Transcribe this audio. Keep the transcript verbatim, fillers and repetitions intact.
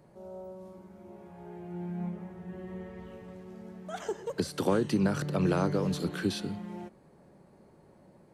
Es dräut die Nacht am Lager unsere Küsse.